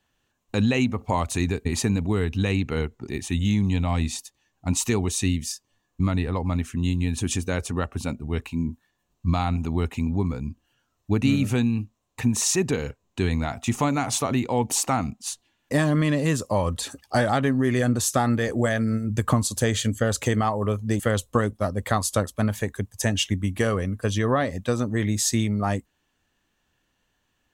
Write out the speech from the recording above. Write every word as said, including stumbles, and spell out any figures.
a Labour Party that it's in the word Labour, it's a unionised and still receives money, a lot of money from unions, which is there to represent the working man, the working woman, would mm. even consider doing that. Do you find that a slightly odd stance? Yeah, I mean, it is odd. I, I didn't really understand it when the consultation first came out, or the first broke that the council tax benefit could potentially be going, because you're right, it doesn't really seem like